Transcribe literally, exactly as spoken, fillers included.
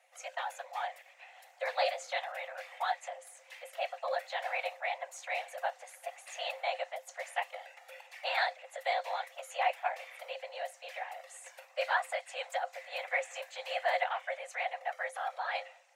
two thousand one. Their latest generator, Quantus, is capable of generating random streams of up to sixteen megabits per second. And it's available on P C I cards and even U S B drives. They've also teamed up with the University of Geneva to offer these random numbers online.